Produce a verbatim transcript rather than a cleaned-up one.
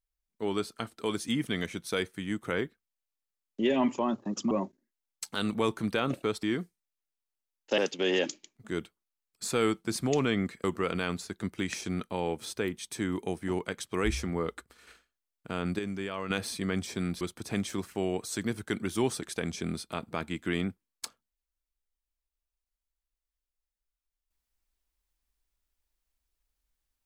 or this after, or this evening, I should say, for you, Craig. Yeah, I'm fine. Thanks, well. And welcome, Dan. First to you. Glad to be here. Good. So this morning, Cobra announced the completion of stage two of your exploration work. And in the R N S you mentioned was potential for significant resource extensions at Baggy Green.